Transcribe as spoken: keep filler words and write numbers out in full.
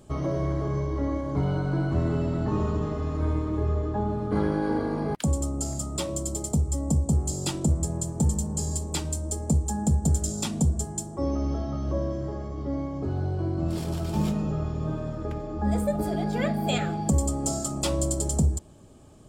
Listen to the drum sound.